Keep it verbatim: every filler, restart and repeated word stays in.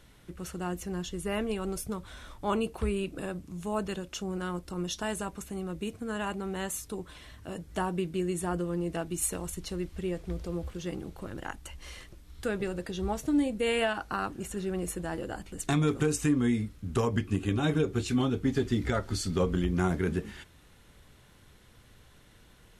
Poslodavci u našoj zemlji, odnosno oni koji vode računa o tome šta je zaposlenima bitno na radnom mestu da bi bili zadovoljni, da bi se osjećali prijatno u tom okruženju u kojem rade. To je bila, da kažem, osnovna ideja, a istraživanje se dalje odatle spredilo. Ajmo da predstavimo i dobitnike nagrade, pa ćemo onda pitati kako su dobili nagrade.